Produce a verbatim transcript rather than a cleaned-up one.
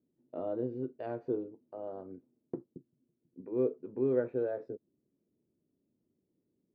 Uh, this acts as um, blue. The blue Russia acts as